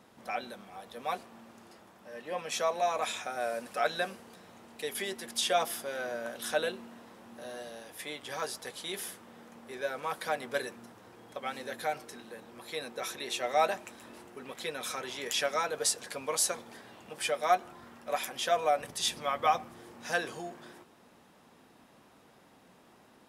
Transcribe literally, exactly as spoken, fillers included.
نتعلم مع جمال. اليوم إن شاء الله راح نتعلم كيفية اكتشاف الخلل في جهاز التكييف إذا ما كان يبرد. طبعا إذا كانت الماكينة الداخلية شغالة والماكينة الخارجية شغالة بس الكمبرسر مو بشغال، راح إن شاء الله نكتشف مع بعض هل هو